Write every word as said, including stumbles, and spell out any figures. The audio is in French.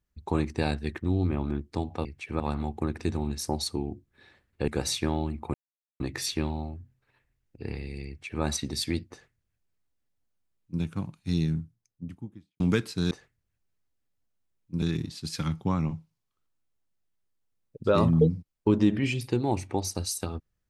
connecter avec nous, mais en même temps, pas. Tu vas vraiment connecter dans le sens où il y a une application, une connexion, et tu vas ainsi de suite. D'accord. Et euh, du coup, question bête, ça, mais ça sert à quoi alors? Ben, C'est en fait, une... au début, justement, je pense que ça sert.